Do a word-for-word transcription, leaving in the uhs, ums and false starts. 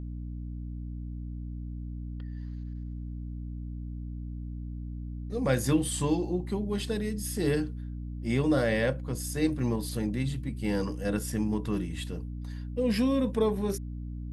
Não, mas eu sou o que eu gostaria de ser. Eu, na época, sempre meu sonho desde pequeno era ser motorista. Eu juro pra você.